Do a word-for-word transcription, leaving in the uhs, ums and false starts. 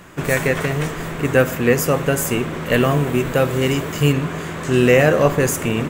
क्या कहते हैं कि the flash of the ship along with the very thin layer of skin